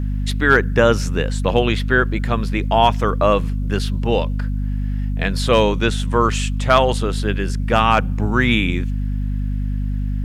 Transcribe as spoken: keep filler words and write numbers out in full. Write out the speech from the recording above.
Spirit does this. The Holy Spirit becomes the author of this book. And so this verse tells us it is God-breathed.